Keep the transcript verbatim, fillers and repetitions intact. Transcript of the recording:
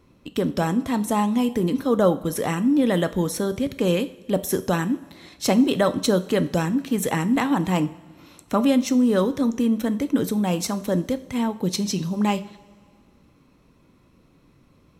Kiểm toán tham gia ngay từ những khâu đầu của dự án như là lập hồ sơ thiết kế, lập dự toán, tránh bị động chờ kiểm toán khi dự án đã hoàn thành. Phóng viên Trung Hiếu thông tin phân tích nội dung này trong phần tiếp theo của chương trình hôm nay.